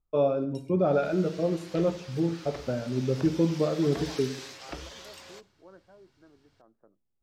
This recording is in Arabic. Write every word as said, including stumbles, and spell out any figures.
اه المفروض على الاقل خالص ثلاث شهور حتى، يعني يبقى في خطبه قبل ما تدخل. انا عندي ثلاث شهور وانا شايف ان انا ما اكذبش عن سنه.